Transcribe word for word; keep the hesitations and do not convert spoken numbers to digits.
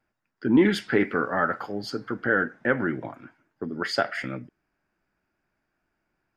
The newspaper articles had prepared everyone for the reception of